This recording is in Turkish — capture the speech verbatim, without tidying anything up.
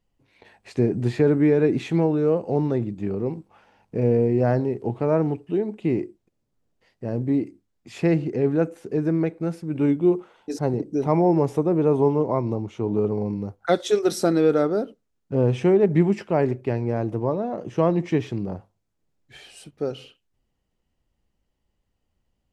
İşte dışarı bir yere işim oluyor, onunla gidiyorum. Ee, yani o kadar mutluyum ki, yani bir şey, evlat edinmek nasıl bir duygu, hani Kesinlikle. tam olmasa da biraz onu anlamış oluyorum onunla. Kaç yıldır seninle beraber? Ee, şöyle bir buçuk aylıkken geldi bana, şu an üç yaşında. Üf, süper.